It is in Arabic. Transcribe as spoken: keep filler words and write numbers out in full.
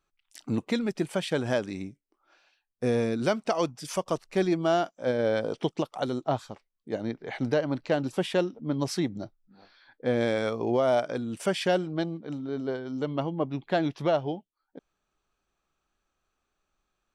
إنه كلمة الفشل هذه آه لم تعد فقط كلمة آه تطلق على الآخر. يعني إحنا دائما كان الفشل من نصيبنا، آه والفشل من لما هم كانوا يتباهوا